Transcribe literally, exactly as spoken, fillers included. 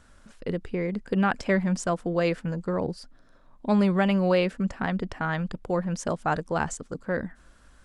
it appeared, could not tear himself away from the girls, only running away from time to time to pour himself out a glass of liqueur.